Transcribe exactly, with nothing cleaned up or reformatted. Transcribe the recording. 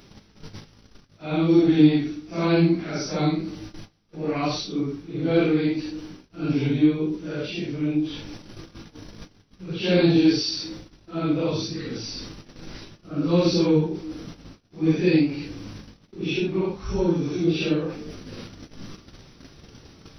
and will be time has come for us to evaluate and review the achievement, the challenges and the obstacles. And also, we think we should look for the future